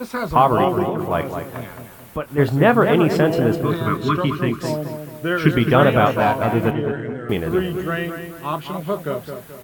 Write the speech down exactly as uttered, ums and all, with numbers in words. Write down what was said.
poverty for life. But there's never any sense in this book about what he thinks should be done about that other than, you know, free drain optional hookups.